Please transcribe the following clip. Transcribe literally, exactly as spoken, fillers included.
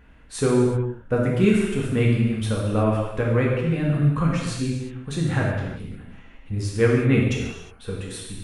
so that the gift of making himself loved directly and unconsciously was inherent in him, in his very nature, so to speak.